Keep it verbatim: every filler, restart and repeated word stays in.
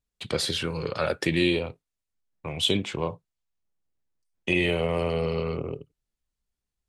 qui passait sur, euh, à la télé, euh, à l'ancienne, tu vois. Et, euh,